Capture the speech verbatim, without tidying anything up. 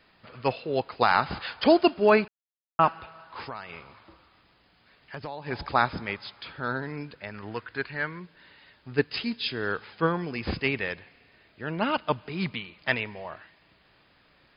the whole class, told the boy to stop crying. As all his classmates turned and looked at him, the teacher firmly stated, "You're not a baby anymore."